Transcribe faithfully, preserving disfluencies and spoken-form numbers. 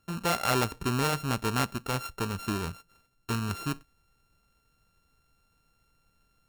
a las primeras matemáticas conocidas. En Egipto